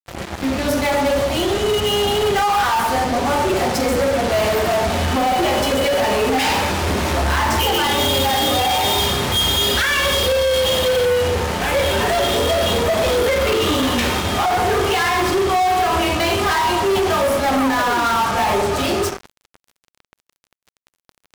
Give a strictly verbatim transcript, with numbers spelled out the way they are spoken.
Videos में हमने तीनों आसन बहुत ही अच्छे से प्रिपेयर कर बहुत ही अच्छे से करे हैं। तो आज की हमारी वीडियो जो है और क्योंकि आंशी को चॉकलेट नहीं खानी थी तो उसका अपना प्राइस चेंज